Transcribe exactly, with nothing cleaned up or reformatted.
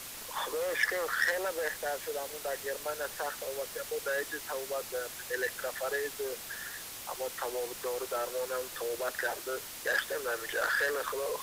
خدایش که خیلی بهتر شد. همون در گرمن سخت آورد اما در اینجا توبت الکترافریز اما تمام دارو درمان هم توبت کرده گشتم نمیشه. خیلی خدا